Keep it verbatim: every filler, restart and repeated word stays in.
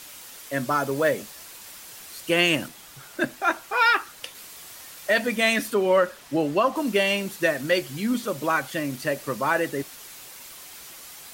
And by the way, scam. Epic Games Store will welcome games that make use of blockchain tech provided they